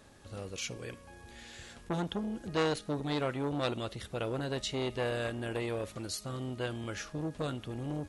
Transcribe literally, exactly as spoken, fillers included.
حاضر شوی یم. پوهنتون د سپوږمۍ راډیو معلوماتي خپرونه ده چې د نړۍ او افغانستان د مشهورو پوهنتونونو